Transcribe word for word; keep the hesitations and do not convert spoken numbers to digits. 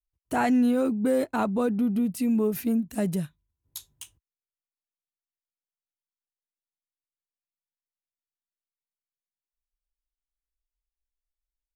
Ta ni ó gbé abọ́ dúdú tí mo fi ń tajà?